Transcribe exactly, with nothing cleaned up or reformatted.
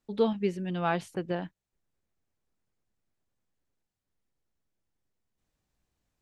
oldu bizim üniversitede.